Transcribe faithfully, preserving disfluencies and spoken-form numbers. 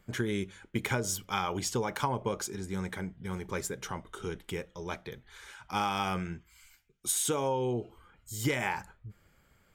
country, because uh, we still like comic books, it is the only con- the only place that Trump could get elected. Um, so, yeah,